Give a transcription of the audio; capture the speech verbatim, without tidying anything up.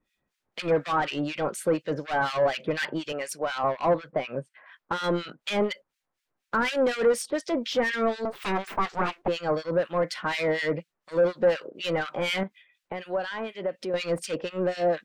in your body. You don't sleep as well, like you're not eating as well, all the things. Um, and I noticed just a general sense of like being a little bit more tired, a little bit, you know, eh. And what I ended up doing is taking the